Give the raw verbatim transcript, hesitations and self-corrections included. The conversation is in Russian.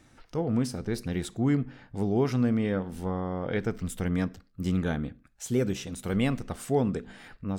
то мы, соответственно, рискуем вложенными в этот инструмент деньгами. Следующий инструмент – это фонды.